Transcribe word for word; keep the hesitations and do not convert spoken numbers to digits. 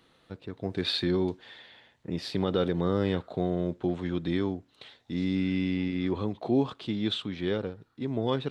que aconteceu em cima da Alemanha com o povo judeu e o rancor que isso gera e mostra